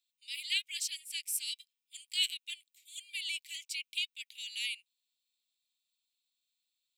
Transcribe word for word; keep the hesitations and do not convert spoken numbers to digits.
महिला प्रशंसक सब हुनका अपन खून में लिखल चिट्ठी पठौलनि।